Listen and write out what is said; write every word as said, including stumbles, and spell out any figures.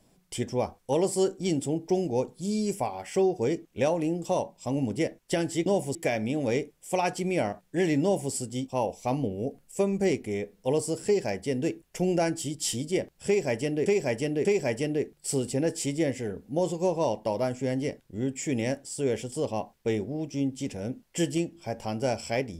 提出啊，俄罗斯应从中国依法收回辽宁号航空母舰，将其诺夫改名为弗拉基米尔·日里诺夫斯基号航母，分配给俄罗斯黑海舰队，充当其旗舰。黑海舰队，黑海舰队，黑海舰队此前的旗舰是莫斯科号导弹巡洋舰，于去年四月十四号被乌军击沉，至今还躺在海底。